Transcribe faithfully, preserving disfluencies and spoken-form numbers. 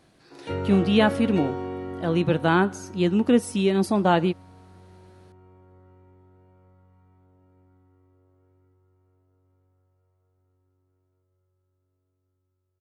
que um dia afirmou: a liberdade e a democracia não são dádivas.